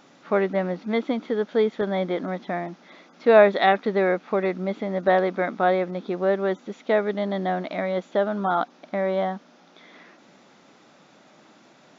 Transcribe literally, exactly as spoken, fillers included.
reported them as missing to the police when they didn't return. Two hours after they were reported missing, the badly burnt body of Nikki Wood was discovered in a known area, seven mile area